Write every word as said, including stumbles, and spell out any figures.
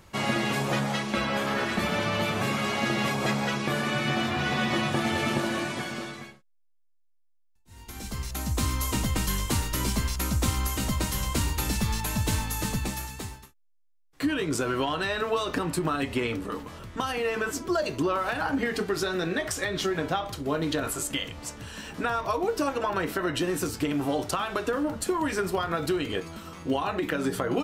Greetings everyone and welcome to my game room. My name is Bladler and I'm here to present the next entry in the top twenty Genesis games. Now, I would talk about my favorite Genesis game of all time, but there are two reasons why I'm not doing it. One, because if I would